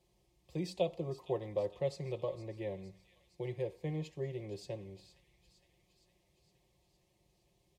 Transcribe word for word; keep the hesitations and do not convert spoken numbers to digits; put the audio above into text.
Please stop the recording by pressing the button again when you have finished reading the sentence.